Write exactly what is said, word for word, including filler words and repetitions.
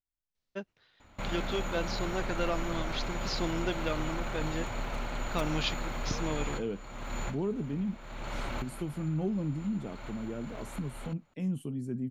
Pilotu ben sonuna kadar anlamamıştım ki sonunda bile anlamak bence karmaşıklık kısmı var o. Evet. Bu arada benim Christopher Nolan deyince aklıma geldi. Aslında son en son izlediğim